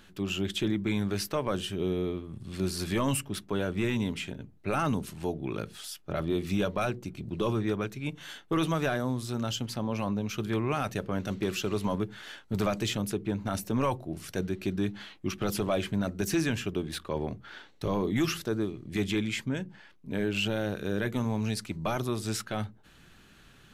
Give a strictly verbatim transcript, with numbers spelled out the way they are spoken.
którzy chcieliby inwestować w związku z pojawieniem się planów w ogóle w sprawie Via Baltiki, budowy Via Baltiki, rozmawiają z naszym samorządem już od wielu lat. Ja pamiętam pierwsze rozmowy w dwa tysiące piętnastym roku. Wtedy, kiedy już pracowaliśmy nad decyzją środowiskową, to już wtedy wiedzieliśmy, że region łomżyński bardzo zyska